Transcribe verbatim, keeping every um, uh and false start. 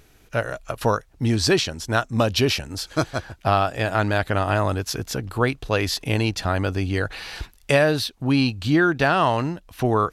uh, for musicians, not magicians, uh, on Mackinac Island. It's it's a great place any time of the year. As we gear down for